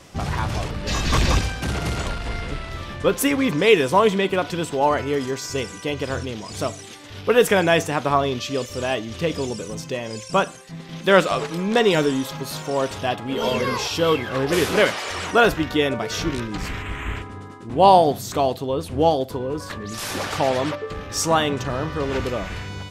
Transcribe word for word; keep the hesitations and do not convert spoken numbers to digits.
About half of it. Let's see, we've made it. As long as you make it up to this wall right here, you're safe. You can't get hurt anymore. So, but it's kind of nice to have the Hylian shield for that. You take a little bit less damage, but there's uh, many other uses for it that we already showed in earlier videos. But anyway, let us begin by shooting these wall Skulltulas, Walltulas, maybe call them, slang term for a little bit of